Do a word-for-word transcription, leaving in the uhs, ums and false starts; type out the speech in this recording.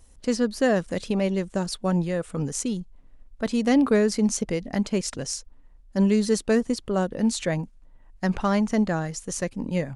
'Tis observed that he may live thus one year from the sea, but he then grows insipid and tasteless, and loses both his blood and strength, and pines and dies the second year.